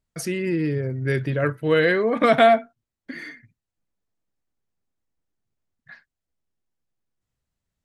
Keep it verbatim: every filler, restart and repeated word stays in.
Así de tirar fuego.